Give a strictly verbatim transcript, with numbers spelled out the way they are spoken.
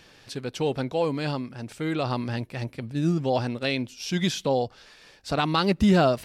til Vatorup. Han går jo med ham, han føler ham, han, han kan vide, hvor han rent psykisk står. Så der er mange af de her